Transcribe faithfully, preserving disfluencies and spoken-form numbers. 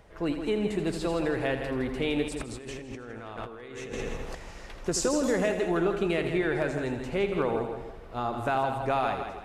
into the cylinder head to retain its position during operation. The cylinder head that we're looking at here has an integral uh, valve guide.